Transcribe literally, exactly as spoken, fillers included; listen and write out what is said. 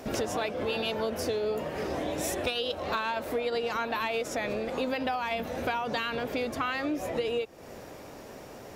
Just like being able to skate uh, freely on the ice, and even though I fell down a few times, the